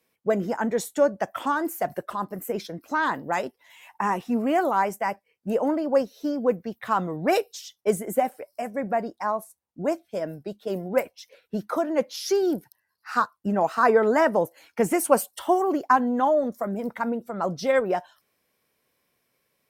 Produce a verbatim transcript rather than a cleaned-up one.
when he understood the concept, the compensation plan, right? Uh, he realized that the only way he would become rich is, is if everybody else with him became rich. He couldn't achieve, high, you know, higher levels because this was totally unknown from him coming from Algeria.